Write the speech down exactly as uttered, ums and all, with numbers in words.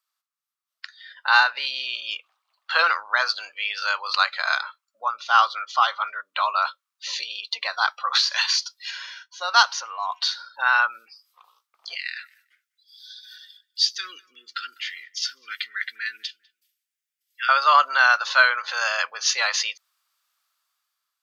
Uh, the permanent resident visa was like a one thousand five hundred dollars fee to get that processed. So that's a lot. Um, yeah. Just don't move country, it's all I can recommend. I was on uh, the phone for with C I C